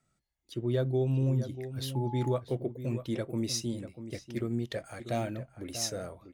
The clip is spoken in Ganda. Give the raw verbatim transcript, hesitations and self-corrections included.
Kibuyaga omungi asuubirwa okukuntira ku misinde gya kilomita ataano buli ssaawa.